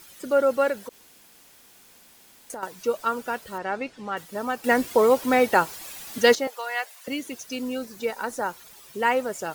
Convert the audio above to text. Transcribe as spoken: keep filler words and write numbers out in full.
बरोबर जो आमकां थारावीक माध्यमांतल्यान पळोवंक मेळटा जशें गोंयांत थ्री सिक्स्टी न्यूज जे आसा लायव्ह आसा